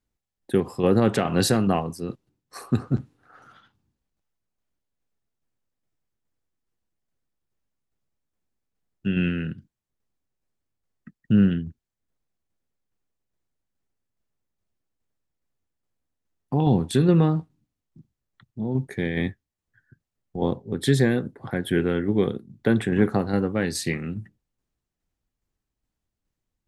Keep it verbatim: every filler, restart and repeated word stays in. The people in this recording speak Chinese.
就核桃长得像脑子。嗯嗯，哦，真的吗？OK，我我之前还觉得，如果单纯是靠它的外形，